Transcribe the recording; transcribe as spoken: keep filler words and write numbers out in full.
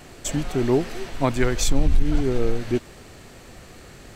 Ensuite l'eau en direction du, euh, des